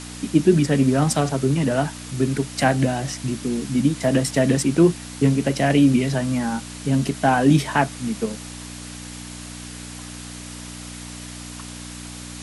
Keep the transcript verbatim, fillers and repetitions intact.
itu bisa dibilang salah satunya adalah bentuk cadas gitu. Jadi cadas-cadas itu yang kita cari biasanya, yang kita lihat gitu.